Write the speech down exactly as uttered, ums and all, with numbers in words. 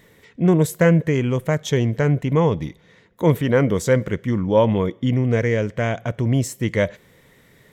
nonostante lo faccia in tanti modi, confinando sempre più l'uomo in una realtà atomistica,